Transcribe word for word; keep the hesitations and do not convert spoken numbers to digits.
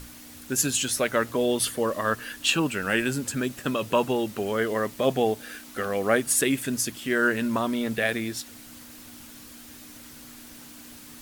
This is just like our goals for our children, right? It isn't to make them a bubble boy or a bubble girl, right? Safe and secure in mommy and daddy's